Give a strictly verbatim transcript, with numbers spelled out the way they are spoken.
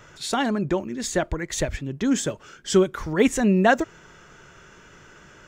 Sign them and don't need a separate exception to do so. So it creates another